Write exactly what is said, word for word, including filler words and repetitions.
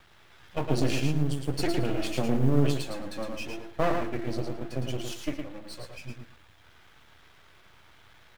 Opposition was particularly strong in Moorestown Township, partly because of the potential street line section.